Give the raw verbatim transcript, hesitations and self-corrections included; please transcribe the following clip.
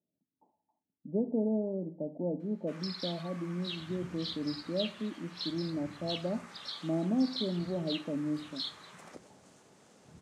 Joto leo litakuwa juu kabisa hadi nyuzi joto selisiasi ishirini na saba, maanake mvua haitanyesha.